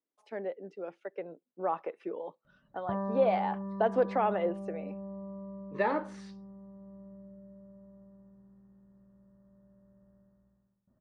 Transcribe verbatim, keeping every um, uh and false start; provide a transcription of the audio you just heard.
turned it into a freaking rocket fuel. I'm like, yeah, that's what trauma is to me. That's